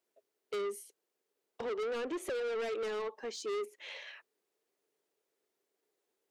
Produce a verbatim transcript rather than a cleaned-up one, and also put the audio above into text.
is holding on to Sayla right now because she's